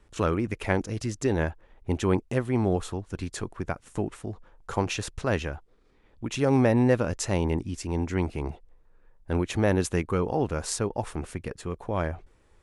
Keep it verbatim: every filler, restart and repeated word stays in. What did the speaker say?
Slowly the Count ate his dinner, enjoying every morsel that he took with that thoughtful, conscious pleasure, which young men never attain in eating and drinking, and which men as they grow older so often forget to acquire.